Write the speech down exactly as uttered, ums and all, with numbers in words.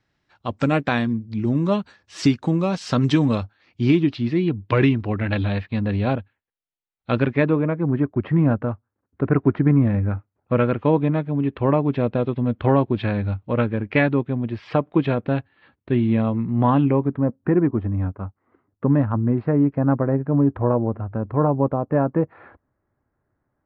اپنا ٹائم لوں گا, سیکھوں گا, سمجھوں گا. یہ جو چیز ہے یہ بڑی امپورٹنٹ ہے لائف کے اندر یار. اگر کہہ دو گے نا کہ مجھے کچھ نہیں آتا تو پھر کچھ بھی نہیں آئے گا, اور اگر کہو گے نا کہ مجھے تھوڑا کچھ آتا ہے تو تمہیں تھوڑا کچھ آئے گا, اور اگر کہہ دو کہ مجھے سب کچھ آتا ہے تو یہ مان لو کہ تمہیں پھر بھی کچھ نہیں آتا. تمہیں ہمیشہ یہ کہنا پڑے گا کہ مجھے تھوڑا بہت آتا ہے. تھوڑا بہت آتے آتے